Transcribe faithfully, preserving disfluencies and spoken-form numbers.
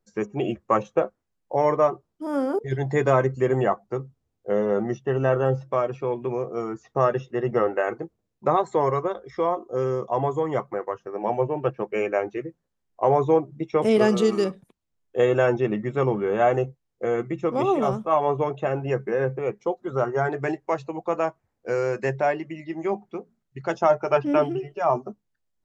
sitesini ilk başta. Oradan Hı. ürün tedariklerimi yaptım. E, müşterilerden sipariş oldu mu e, siparişleri gönderdim. Daha sonra da şu an e, Amazon yapmaya başladım. Amazon da çok eğlenceli. Amazon birçok e, Eğlenceli. eğlenceli, güzel oluyor. Yani e, birçok işi Valla. aslında Amazon kendi yapıyor. Evet evet, çok güzel. Yani ben ilk başta bu kadar e, detaylı bilgim yoktu. Birkaç Hı arkadaştan hı. bilgi aldım.